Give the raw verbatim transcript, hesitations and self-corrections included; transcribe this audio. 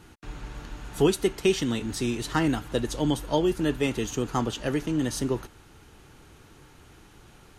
Voice dictation latency is high enough that it's almost always an advantage to accomplish everything in a single